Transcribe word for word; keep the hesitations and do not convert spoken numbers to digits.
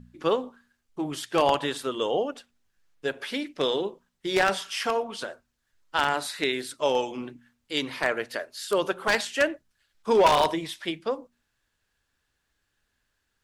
people whose God is the Lord, the people he has chosen as his own inheritance. So the question, who are these people?